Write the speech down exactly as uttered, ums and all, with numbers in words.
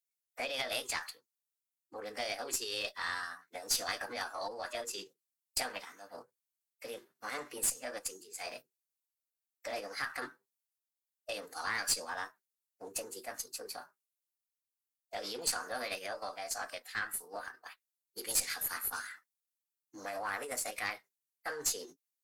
佢哋嘅利益集團，無論佢係好似啊梁朝偉咁又好，或者好似張美蘭都好，佢哋慢慢變成一個政治勢力，佢哋用黑金，誒用台灣有笑話啦，用政治金錢操作，又掩藏咗佢哋嘅一個嘅所謂嘅貪腐嘅行為，而變成合法化。唔係話呢個世界金錢